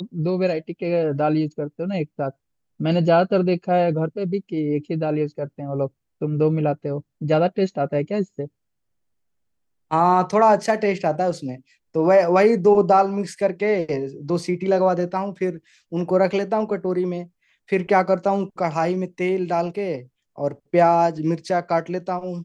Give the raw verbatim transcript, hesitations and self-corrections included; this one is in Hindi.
दो वैरायटी के दाल यूज करते हो ना एक साथ। मैंने ज्यादातर देखा है घर पे भी कि एक ही दाल यूज करते हैं वो लोग। तुम दो मिलाते हो, ज्यादा टेस्ट आता है क्या इससे? हाँ, थोड़ा अच्छा टेस्ट आता है उसमें। तो वह वही दो दाल मिक्स करके दो सीटी लगवा देता हूँ, फिर उनको रख लेता हूँ कटोरी में। फिर क्या करता हूँ, कढ़ाई में तेल डाल के और प्याज मिर्चा काट लेता हूँ।